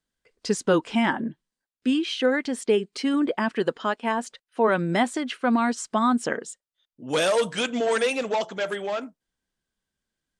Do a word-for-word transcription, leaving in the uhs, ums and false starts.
to Spokane. Be sure to stay tuned after the podcast for a message from our sponsors. Well, good morning and welcome, everyone.